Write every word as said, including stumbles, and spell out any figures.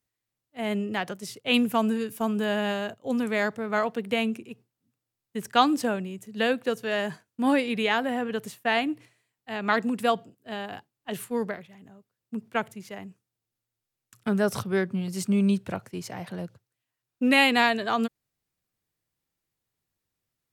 En nou, dat is een van de, van de onderwerpen waarop ik denk, ik, dit kan zo niet. Leuk dat we mooie idealen hebben, dat is fijn. Uh, maar het moet wel uh, uitvoerbaar zijn ook. Het moet praktisch zijn. En dat gebeurt nu. Het is nu niet praktisch eigenlijk. Nee, nou, een ander